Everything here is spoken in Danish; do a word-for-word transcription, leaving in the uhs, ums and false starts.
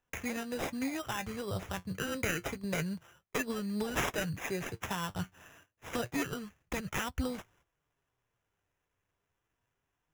kvindernes nye rettigheder fra den ene dag til den anden, uden modstand, siger Setareh. For ilden, den er blevet